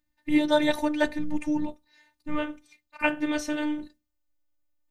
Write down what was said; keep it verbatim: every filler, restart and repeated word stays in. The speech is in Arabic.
يقدر ياخد لك البطولة. تمام. حد مثلا